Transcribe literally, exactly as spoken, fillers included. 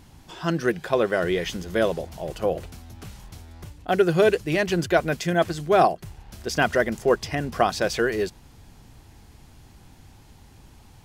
one hundred color variations available, all told. Under the hood, the engine's gotten a tune-up as well. The Snapdragon four ten processor is